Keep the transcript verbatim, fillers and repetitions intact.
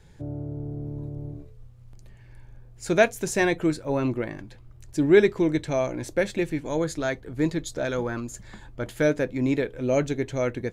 So that's the Santa Cruz O M Grand. It's a really cool guitar, and especially if you've always liked vintage style O Ms but felt that you needed a larger guitar to get